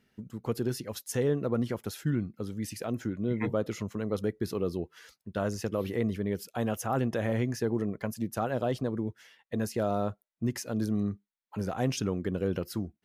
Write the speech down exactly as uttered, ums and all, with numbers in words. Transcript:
du konzentrierst dich aufs Zählen, aber nicht auf das Fühlen, also wie es sich anfühlt, ne? Mhm. Wie weit du schon von irgendwas weg bist oder so. Und da ist es ja, glaube ich, ähnlich. Wenn du jetzt einer Zahl hinterher hängst, ja gut, dann kannst du die Zahl erreichen, aber du änderst ja nichts an diesem, an dieser Einstellung generell dazu.